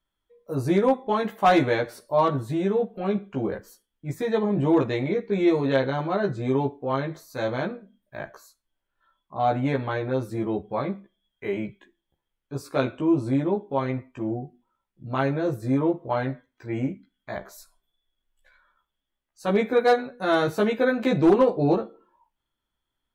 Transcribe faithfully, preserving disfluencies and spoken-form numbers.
Zero point five x और zero point two x, इसे जब हम जोड़ देंगे तो ये हो जाएगा हमारा ज़ीरो पॉइंट सेवन एक्स और ये minus zero point eight equal to zero point two minus zero point three x. समीकरण समीकरण के दोनों ओर